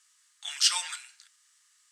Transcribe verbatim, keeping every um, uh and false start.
om zomen.